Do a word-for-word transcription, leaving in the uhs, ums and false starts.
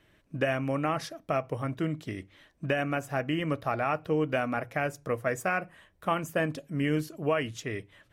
د موناش په پوهنتون کې د مذهبي مطالعاتو د مرکز پروفیسور کانستانت میوز وایي چې